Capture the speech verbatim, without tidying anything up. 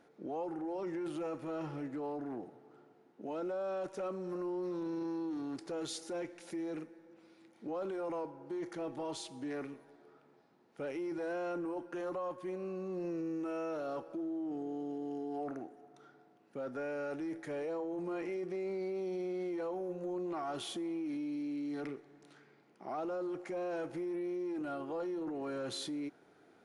والرجز فاهجر ولا تمنن تستكثر ولربك فاصبر فإذا نقر في الناقور فذلك يومئذ يوم عسير على الكافرين غير يسير.